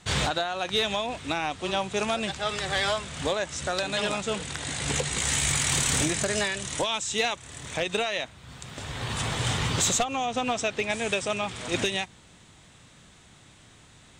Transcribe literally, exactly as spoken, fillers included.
Ada lagi yang mau? Nah, punya Om Firman nih. Om, saya Om. Boleh, sekalian aja langsung. Ini seringan. Wah, siap. Hydra ya? Sono, sono, settingannya udah sono, itunya.